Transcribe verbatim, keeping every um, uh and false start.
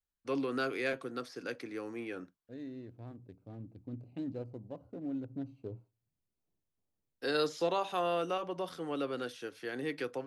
ضلّه نا ياكل نفس الأكل يوميًا. اي اي فهمتك فهمتك. وانت الحين جالس تضخم ولا تنشف؟ آآ الصراحة لا باضخّم ولا بانشّف، يعني هيك